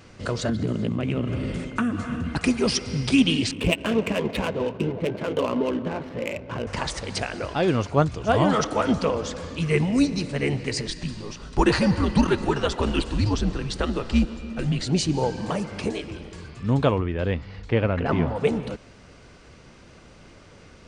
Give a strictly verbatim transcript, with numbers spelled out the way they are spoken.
Causas de orden mayor. Ah, aquellos guiris que han canchado intentando amoldarse al castellano. Hay unos cuantos, ¿no? Hay unos cuantos, y de muy diferentes estilos. Por ejemplo, ¿tú recuerdas cuando estuvimos entrevistando aquí al mismísimo Mike Kennedy? Nunca lo olvidaré. Qué gran, gran tío. Momento.